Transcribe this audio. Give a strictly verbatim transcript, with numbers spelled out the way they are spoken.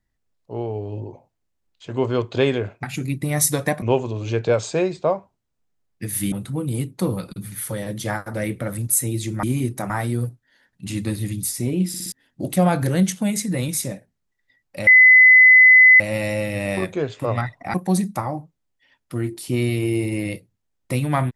O... Chegou a ver o trailer Acho que tenha sido até novo do G T A seis e tal? vi muito bonito. Foi adiado aí para vinte e seis de maio, tá, maio de dois mil e vinte e seis, o que é uma grande coincidência. Por É, que você por fala? mais é proposital, porque tem uma